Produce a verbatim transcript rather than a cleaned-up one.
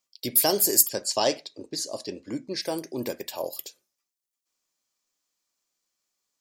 Die Pflanze ist verzweigt und bis auf den Blütenstand untergetaucht.